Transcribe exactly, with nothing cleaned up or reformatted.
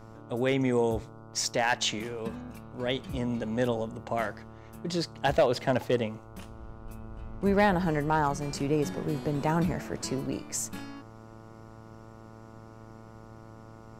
a Waymule statue right in the middle of the park, which is, I thought was kind of fitting. We ran one hundred miles in two days, but we've been down here for two weeks.